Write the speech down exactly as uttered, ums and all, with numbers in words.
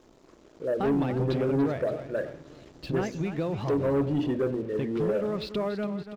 I'm Michael Taylor Gray. Tonight we go home. The corridor of stardom.